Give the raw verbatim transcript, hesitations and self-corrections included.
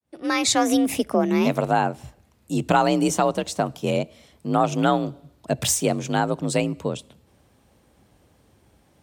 mais sozinho ficou, não é? É verdade. E para além disso há outra questão, que é, nós não apreciamos nada o que nos é imposto.